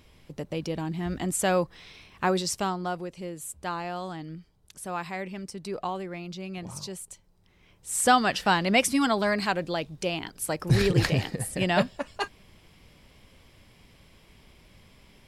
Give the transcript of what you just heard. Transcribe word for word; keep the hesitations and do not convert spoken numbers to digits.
that they did on him. And so I was just fell in love with his style. And so I hired him to do all the arranging, and wow. it's just so much fun. It makes me want to learn how to like dance, like really dance, you know?